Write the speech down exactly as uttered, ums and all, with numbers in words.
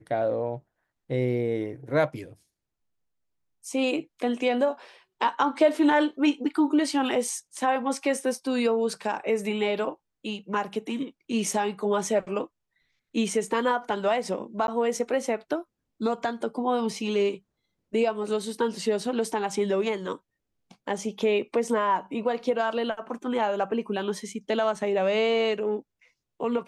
mercado eh, rápido. Sí, te entiendo. A- Aunque al final mi, mi conclusión es, sabemos que este estudio busca es dinero y marketing y saben cómo hacerlo y se están adaptando a eso, bajo ese precepto, no tanto como deducible, digamos, lo sustancioso, lo están haciendo bien, ¿no? Así que, pues nada, igual quiero darle la oportunidad de la película, no sé si te la vas a ir a ver o, o no